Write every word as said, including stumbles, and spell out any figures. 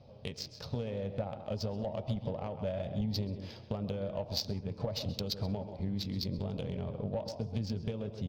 it's clear that there's a lot of people out there using Blender. Obviously, the question does come up: who's using Blender? You know, what's the visibility